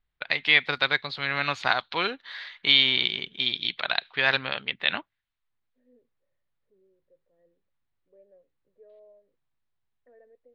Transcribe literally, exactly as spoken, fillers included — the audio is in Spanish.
Hay que tratar de consumir menos Apple y, y, y para cuidar el medio ambiente, ¿no? Sí, total. Bueno, yo ahora me tengo